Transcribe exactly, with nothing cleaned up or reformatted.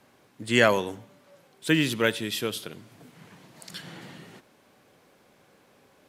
дьяволу. Садитесь, братья и сестры.